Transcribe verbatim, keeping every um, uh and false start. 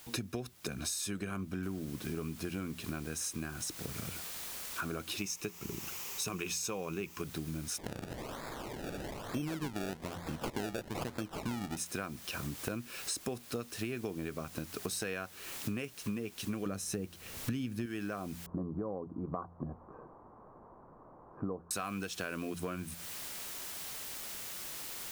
Till botten suger han blod ur de drunknades näsborrar. Han vill ha kristet blod, så han blir salig på domens. Innan det går vattnet att sätta en kniv i strandkanten, spotta tre gånger i vattnet och säga näck, näck, nålasäck, bliv du i land, men jag i vattnet. Förlåt. Sanders däremot var en